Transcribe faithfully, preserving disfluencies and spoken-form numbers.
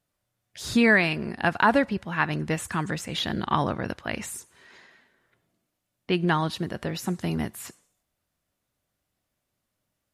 hearing of other people having this conversation all over the place. The acknowledgement that there's something that's